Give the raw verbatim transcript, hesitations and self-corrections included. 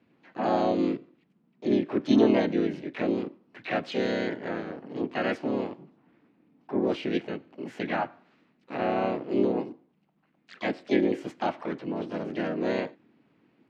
А, и Кутиньо не е бил извикан, така че а, интересно кого ще викнат сега. А, но ето ти един състав, който може да разгледаме.